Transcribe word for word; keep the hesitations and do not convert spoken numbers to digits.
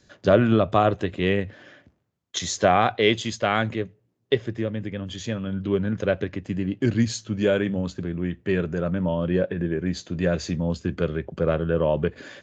già la parte che ci sta, e ci sta anche effettivamente che non ci siano nel due e nel tre, perché ti devi ristudiare i mostri, perché lui perde la memoria e deve ristudiarsi i mostri per recuperare le robe.